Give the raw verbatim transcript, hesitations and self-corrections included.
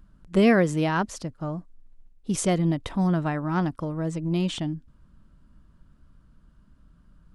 "There is the obstacle," he said in a tone of ironical resignation.